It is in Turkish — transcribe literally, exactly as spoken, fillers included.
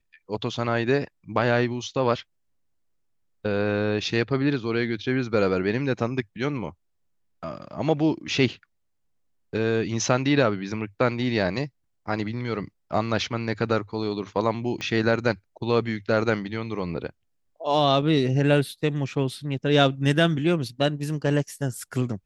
Otosanayide bayağı iyi bir usta var. Ee, şey yapabiliriz, oraya götürebiliriz beraber. Benim de tanıdık, biliyor musun? Aa, Ama bu şey e, insan değil abi, bizim ırktan değil yani. Hani bilmiyorum anlaşmanın ne kadar kolay olur falan, bu şeylerden, kulağı büyüklerden, biliyordur onları. Aa, abi helal süt emmoş olsun yeter. Ya neden biliyor musun? Ben bizim galaksiden sıkıldım.